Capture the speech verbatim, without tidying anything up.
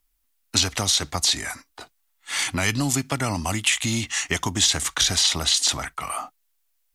Zeptal se pacient. Najednou vypadal maličký, jako by se v křesle zcvrkl.